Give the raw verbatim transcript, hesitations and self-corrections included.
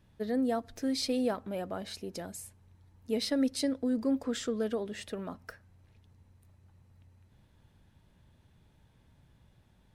yaptığı şeyi yapmaya başlayacağız. Yaşam için uygun koşulları oluşturmak.